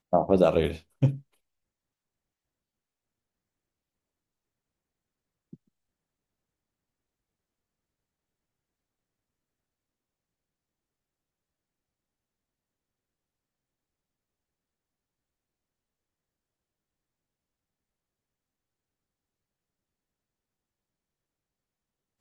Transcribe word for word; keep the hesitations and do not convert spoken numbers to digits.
No, fue terrible.